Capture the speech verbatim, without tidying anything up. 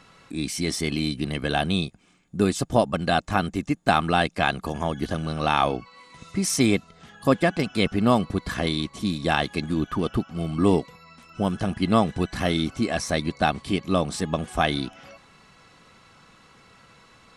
เอเชียเสรีอยู่ในเวลานี้โดยเฉพาะบรรดาท่านที่ติดตามรายการของเฮาอยู่ทางเมืองลาวพิเศษขอจัดให้แก่พี่น้องผู้ไทยที่ย้ายกันอยู่ทั่วทุกมุมโลกรวมทั้งพี่น้องผู้ไทยที่อาศัยอยู่ตามเขตล่องเสบังไฟ